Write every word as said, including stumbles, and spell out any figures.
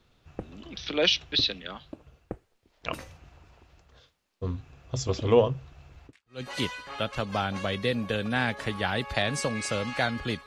Vielleicht ein bisschen, ja. Ja. Um, hast du was verloren? ธุรกิจรัฐบาลไบเดนเดินหน้าขยายแผนส่งเสริมการผลิต